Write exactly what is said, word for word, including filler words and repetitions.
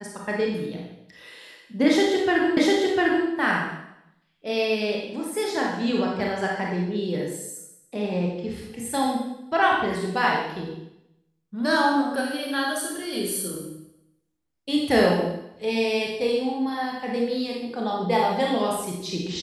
a sua academia. Deixa eu te pergun deixa eu te perguntar, eh, você já viu aquelas academias, eh, que f que são próprias de bike? Não, nunca vi nada sobre isso. Então, eh, tem uma academia, como que é o nome dela? Velocity, que